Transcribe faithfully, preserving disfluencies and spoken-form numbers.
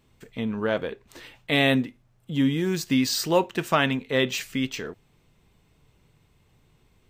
in Revit. And you use the slope defining edge feature.